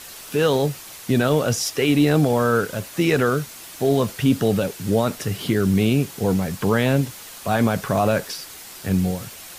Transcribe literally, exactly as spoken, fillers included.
fill, you know, a stadium or a theater full of people that want to hear me or my brand, buy my products, and more.